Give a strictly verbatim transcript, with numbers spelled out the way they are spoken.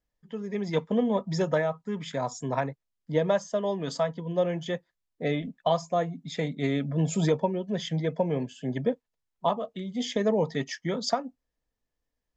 kültür dediğimiz yapının bize dayattığı bir şey aslında. Hani yemezsen olmuyor. Sanki bundan önce e, asla şey e, bunsuz yapamıyordun da şimdi yapamıyormuşsun gibi. Abi ilginç şeyler ortaya çıkıyor. Sen